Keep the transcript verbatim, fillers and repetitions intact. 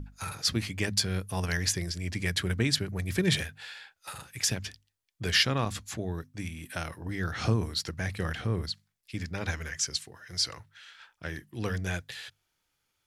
uh, so we could get to all the various things you need to get to in a basement when you finish it. Uh, except the shutoff for the uh, rear hose, the backyard hose, he did not have an access for. And so I learned that